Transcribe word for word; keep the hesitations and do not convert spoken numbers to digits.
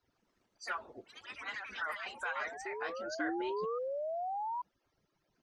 So, I can start making